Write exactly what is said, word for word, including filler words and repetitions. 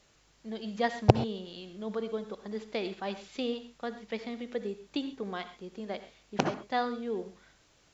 no, it's just me. Nobody going to understand if I say. Cause depression people they think too much. They think like if I tell you,